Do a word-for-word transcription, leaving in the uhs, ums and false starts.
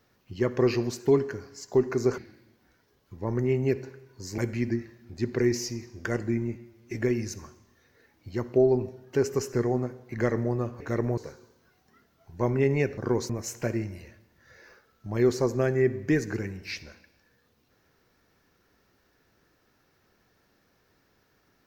Я проживу столько, сколько захочу. Во мне нет злобиды, депрессии, гордыни, эгоизма. Я полон тестостерона и гормона гормона. Во мне нет роста старения. Мое сознание безгранично.